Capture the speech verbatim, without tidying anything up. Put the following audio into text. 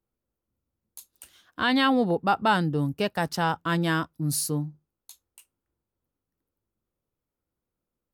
Anyanwụ bụ kpakpando nke kacha anya nso.